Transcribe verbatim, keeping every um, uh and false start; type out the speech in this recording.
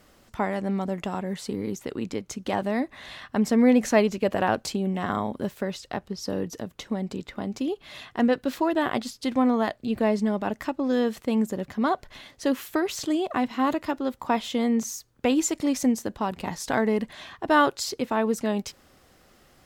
part of the mother-daughter series that we did together. Um, so I'm really excited to get that out to you now, the first episodes of twenty twenty. Um, but before that, I just did want to let you guys know about a couple of things that have come up. So firstly, I've had a couple of questions, basically since the podcast started, about if I was going to